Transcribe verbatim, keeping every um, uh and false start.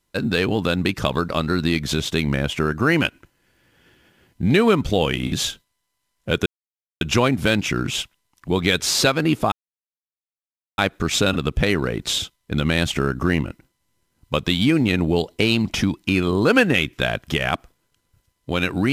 and they will then be covered under the existing master agreement. New employees at the joint ventures will get seventy-five percent of the pay rates in the master agreement, but the union will aim to eliminate that gap when it re-